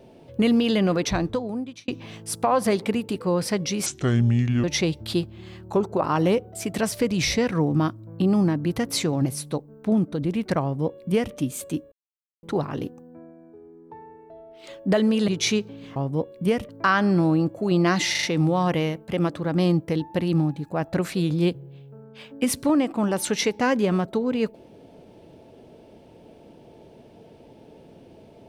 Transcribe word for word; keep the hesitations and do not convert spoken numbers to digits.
Nel millenovecentoundici sposa il critico saggista Emilio Cecchi, col quale si trasferisce a Roma in un'abitazione, sto punto di ritrovo di artisti attuali. Dal millenovecentoundici, anno in cui nasce e muore prematuramente il primo di quattro figli, espone con la Società di Amatori e